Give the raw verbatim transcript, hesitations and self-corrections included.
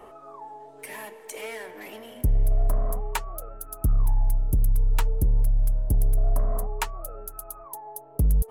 God damn, Rainy.